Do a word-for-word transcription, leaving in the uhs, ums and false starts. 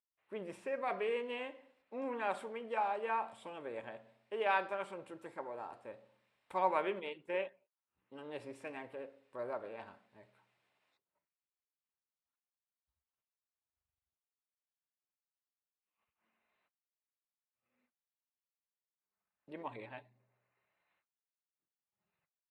Quindi se va bene, una su migliaia sono vere e le altre sono tutte cavolate. Probabilmente non esiste neanche quella vera, ecco. Di morire.